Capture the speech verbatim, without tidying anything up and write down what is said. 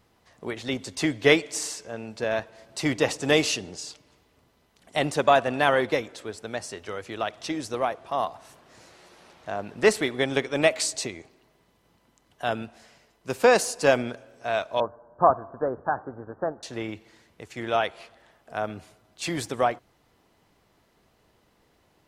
which lead to two gates and uh, two destinations. Enter by the narrow gate was the message, or if you like, choose the right path. Um, this week we're going to look at the next two. Um, the first um, uh, of part of today's passage is essentially, if you like, um, choose the right